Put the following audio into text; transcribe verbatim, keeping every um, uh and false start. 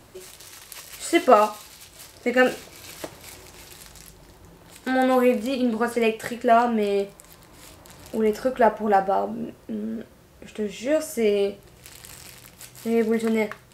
Je sais pas. C'est comme... On aurait dit une brosse électrique là, mais... Ou les trucs là pour la barbe. Je te jure, c'est... C'est révolutionnaire.